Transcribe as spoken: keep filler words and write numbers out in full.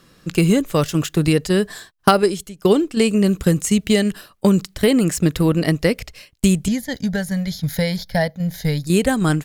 und Gehirnforschung studierte, habe ich die grundlegenden Prinzipien und Trainingsmethoden entdeckt, die diese übersinnlichen Fähigkeiten für jedermann